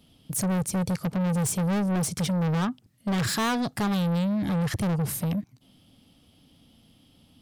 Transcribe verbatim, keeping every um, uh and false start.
צור להוציא אותי כל פעם איזה סיבוב, לא עשיתי שום דבר. לאחר כמה ימים הלכתי לרופא.